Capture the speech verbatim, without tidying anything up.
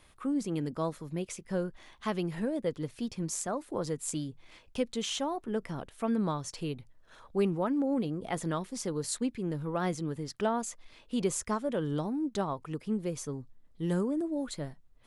cruising in the Gulf of Mexico, having heard that Lafitte himself was at sea, kept a sharp lookout from the masthead. When one morning, as an officer was sweeping the horizon with his glass, he discovered a long, dark-looking vessel, low in the water.